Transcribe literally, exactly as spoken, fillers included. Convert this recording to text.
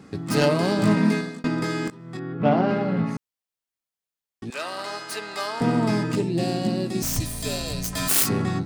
Le temps passe lentement que la vie s'efface. Nous sommes